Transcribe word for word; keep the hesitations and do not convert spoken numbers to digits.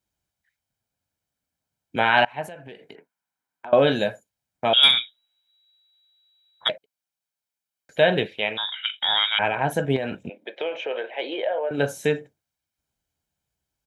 ما على حسب. هقول لك هختلف يعني، على حسب هي بتنشر الحقيقة ولا الصدق.